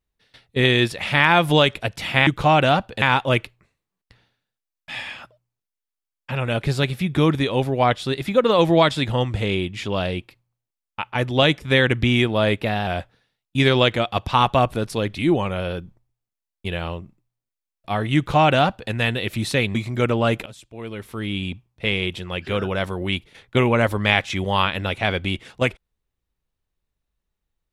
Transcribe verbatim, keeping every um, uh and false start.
is have like a tab caught up at like, I don't know, because like if you go to the Overwatch League, if you go to the Overwatch League homepage, like I'd like there to be like a, either like a, a pop up that's like, do you want to, you know, are you caught up? And then if you say you can go to like a spoiler free page and like sure. go to whatever week, go to whatever match you want, and like have it be like